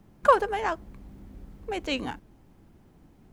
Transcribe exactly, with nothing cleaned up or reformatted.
เขาจะไม่รักไม่จริงอะ